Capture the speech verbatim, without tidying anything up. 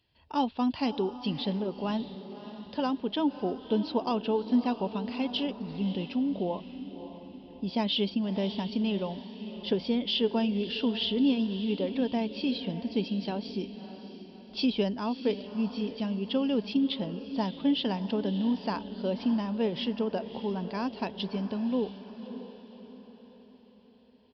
澳方态度谨慎乐观。特朗普政府敦促澳洲增加国防开支以应对中国。以下是新闻的详细内容。首先是关于数十年一遇的热带气旋的最新消息。气旋 Alfred 预计将于周六清晨在昆士兰州的 Noosa 和新南威尔士州的库兰嘎塔之间登陆。